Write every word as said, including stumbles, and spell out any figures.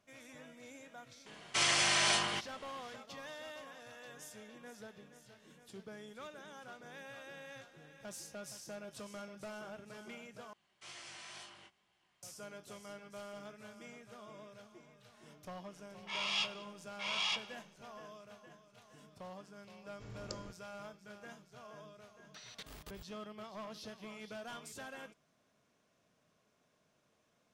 شبایی که سینه زدی تو بین الحرمه دست از سر تو من بر نمیدارم سر تو من بر نمیدارم تا زندم به روزت بدهکارم تا زندم به روزت بدهکارم به جرم عاشقی برم سرت